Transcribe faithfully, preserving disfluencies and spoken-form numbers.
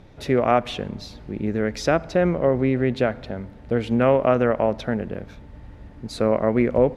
two options. We either accept him or we reject him. There's no other alternative. And so are we open